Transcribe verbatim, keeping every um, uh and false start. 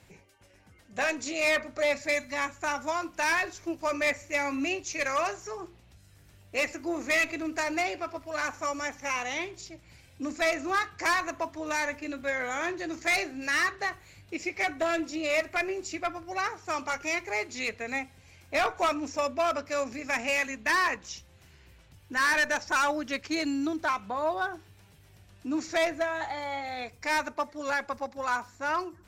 Dando dinheiro pro prefeito gastar à vontade com comercial mentiroso. Esse governo que não tá nem para a população mais carente, não fez uma casa popular aqui no Uberlândia, não fez nada e fica dando dinheiro para mentir para a população, para quem acredita, né? Eu, como não sou boba, que eu vivo a realidade, na área da saúde aqui não tá boa, não fez a é, casa popular para a população,